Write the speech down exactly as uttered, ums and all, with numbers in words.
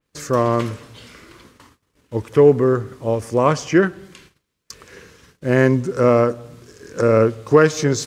from October of last year. And uh, uh, questions